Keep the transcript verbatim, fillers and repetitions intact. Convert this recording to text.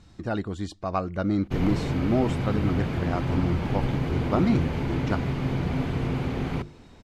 Italia così spavaldamente messi in mostra devono aver creato non pochi turbamenti, già.